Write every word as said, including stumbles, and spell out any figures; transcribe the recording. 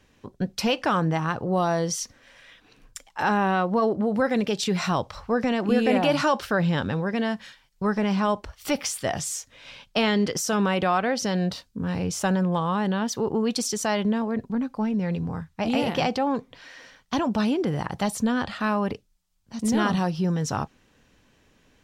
take on that was, uh, well, well, we're going to get you help. We're going to, we're yeah. going to get help for him, and we're going to, we're going to help fix this. And so my daughters and my son-in-law and us, we just decided, no, we're we're not going there anymore. I, yeah. I, I don't, I don't buy into that. That's not how it, that's no. not how humans operate.